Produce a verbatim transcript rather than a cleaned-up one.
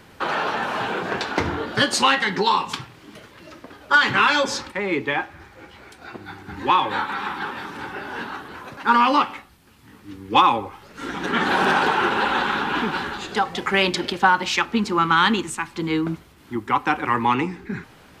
It's like a glove. Hi, Niles. Hey, Dad. Wow. How do I look? Wow. Doctor Crane took your father shopping to Armani this afternoon. You got that at Armani?